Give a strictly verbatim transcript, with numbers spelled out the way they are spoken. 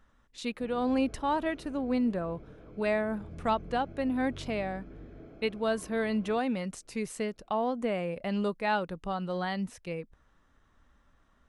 She could only totter to the window, where, propped up in her chair, it was her enjoyment to sit all day and look out upon the landscape.